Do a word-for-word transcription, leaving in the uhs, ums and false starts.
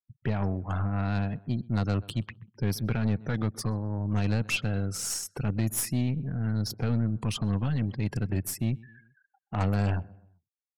biał i nadal kipi. To jest branie tego, co najlepsze z tradycji, z pełnym poszanowaniem tej tradycji, ale